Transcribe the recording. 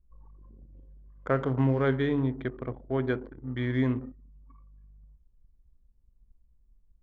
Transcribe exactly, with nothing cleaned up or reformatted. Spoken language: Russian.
Как в муравейнике проходит бирин.